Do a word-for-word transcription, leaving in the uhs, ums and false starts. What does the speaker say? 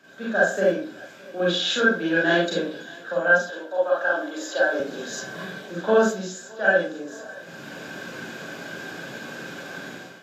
Speaker said we should be united for us to overcome these challenges, because these challenges